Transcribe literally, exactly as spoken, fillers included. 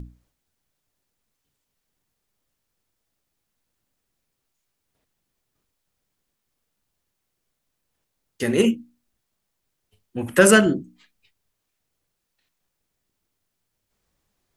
كان ايه؟ مبتذل؟